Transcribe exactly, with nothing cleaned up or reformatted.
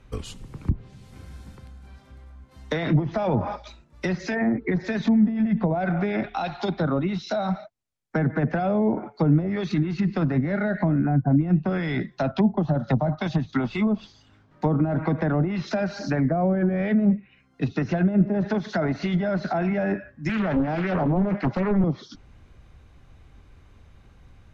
Eh, Gustavo, este, este es un vil y cobarde acto terrorista perpetrado con medios ilícitos de guerra, con lanzamiento de tatucos, artefactos explosivos, por narcoterroristas del G A O L N, especialmente estos cabecillas, alias Dylan y alias La Mona, que fueron los